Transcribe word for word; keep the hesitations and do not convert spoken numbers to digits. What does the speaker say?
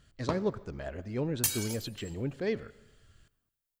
As I look at the matter, the owners are doing us a genuine favor.